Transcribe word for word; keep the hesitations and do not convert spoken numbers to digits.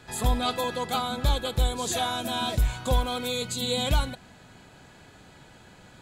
そんなこと考えててもしゃあないこの道選んだ